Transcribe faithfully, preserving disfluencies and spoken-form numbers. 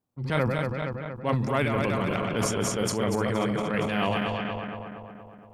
I'm kind of ready. Well, I'm writing. That's what I'm working on right now.